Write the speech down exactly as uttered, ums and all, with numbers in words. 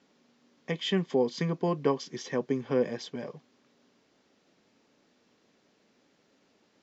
Action for Singapore Dogs is helping her as well